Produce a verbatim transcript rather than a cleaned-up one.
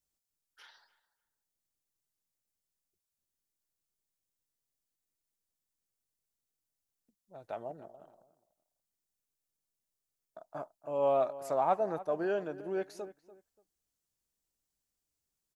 اتمنى. هو صراحة الطبيعي ان درو يكسب.